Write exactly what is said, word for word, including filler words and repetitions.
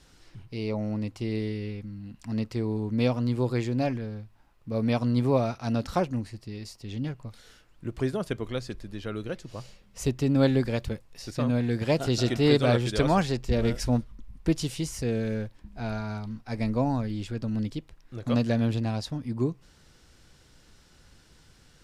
Et on était, on était au meilleur niveau régional, euh, bah, au meilleur niveau à, à notre âge, donc c'était, c'était génial, quoi. Le président à cette époque-là, c'était déjà Le Graët ou pas? C'était Noël Le Graët, ouais. C'est c'était ça, Noël Le Graët, ah, et j'étais, bah, justement, j'étais avec ouais. son petit-fils euh, à, à Guingamp, il jouait dans mon équipe. D'accord. On est de la même génération, Hugo.